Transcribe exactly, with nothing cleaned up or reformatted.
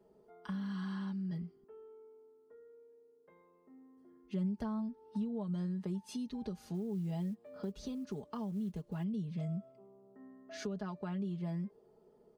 阿们。人当以我们为基督的服务员和天主奥秘的管理人。说到管理人，